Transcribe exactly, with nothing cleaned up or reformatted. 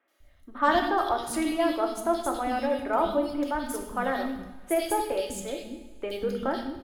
Bharat Australia ଗସ୍ତ ସମୟର draw ହୋଇଥିବା ଶୃଙ୍ଖଳାର ଶେଷ ଟେଷ୍ଟରେ ତେନ୍ଦୁଲକର